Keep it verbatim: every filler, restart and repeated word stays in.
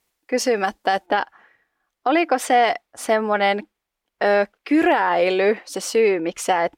kysymättä, että oliko se semmoinen ö, kyräily se syy, miksi sä et